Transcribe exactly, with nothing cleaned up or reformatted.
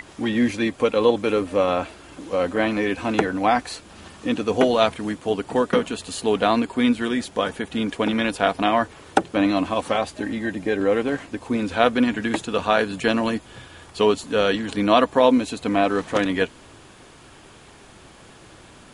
We usually put a little bit of uh, uh, granulated honey or wax into the hole after we pull the cork out, just to slow down the queen's release by fifteen to twenty minutes, half an hour, depending on how fast they're eager to get her out of there. The queens have been introduced to the hives generally, so it's uh, usually not a problem. It's just a matter of trying to get